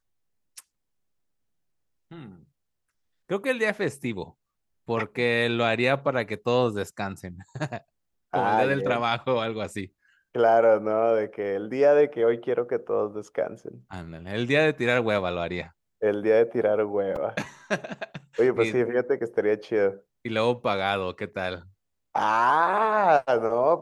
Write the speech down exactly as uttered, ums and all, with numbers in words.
Hmm. Creo que el día festivo, porque lo haría para que todos descansen, como el Ah, día del ya. trabajo o algo así. Claro, ¿no? De que el día de que hoy quiero que todos descansen. Ándale, el día de tirar hueva lo haría. El día de tirar hueva. Oye, pues sí, Y, fíjate que estaría chido. y luego pagado, ¿qué tal? Ah, no,